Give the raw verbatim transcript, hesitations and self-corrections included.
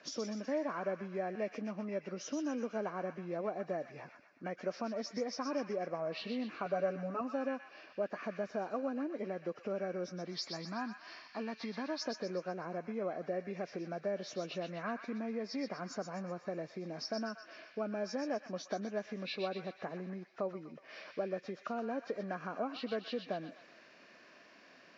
أصول غير عربية لكنهم يدرسون اللغة العربية وأدابها. ميكروفون اس بي اس عربي أربعة وعشرين حضر المناظرة وتحدث أولا إلى الدكتورة روزماري سليمان التي درست اللغة العربية وأدابها في المدارس والجامعات لما يزيد عن سبع وثلاثين سنة وما زالت مستمرة في مشوارها التعليمي الطويل، والتي قالت إنها أعجبت جدا